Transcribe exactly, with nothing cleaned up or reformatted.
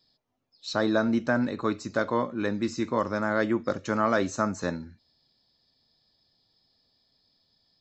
Sail handitan ekoitzitako lehenbiziko ordenagailu pertsonala izan zen.